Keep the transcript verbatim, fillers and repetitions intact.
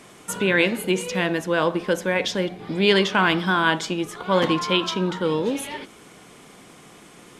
experience this term as well, because we're actually really trying hard to use quality teaching tools